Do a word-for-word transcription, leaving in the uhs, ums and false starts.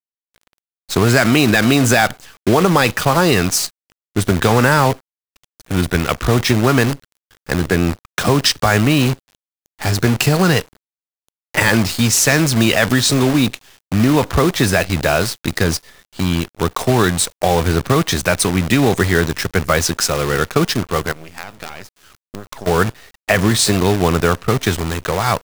So what does that mean? That means that one of my clients who's been going out, who's been approaching women, and has been coached by me, has been killing it. And he sends me every single week new approaches that he does because he records all of his approaches. That's what we do over here at the Trip Advice Accelerator coaching program. We have guys record every single one of their approaches when they go out.